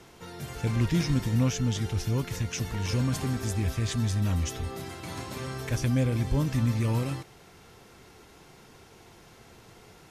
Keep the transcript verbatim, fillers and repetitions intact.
Θα εμπλουτίζουμε τη γνώση μας για το Θεό και θα εξοπλιζόμαστε με τις διαθέσιμες δυνάμεις Του. Κάθε μέρα λοιπόν την ίδια ώρα